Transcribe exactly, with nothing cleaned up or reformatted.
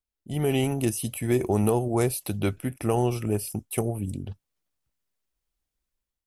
Himmeling est située au nord-ouest de Puttlange-lès-Thionville.